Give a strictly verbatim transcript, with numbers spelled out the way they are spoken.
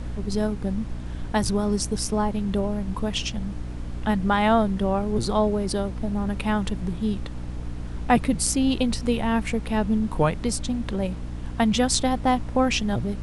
was open, as well as the sliding door in question, and my own door was always open on account of the heat. I could see into the after cabin quite distinctly, and just at that portion of it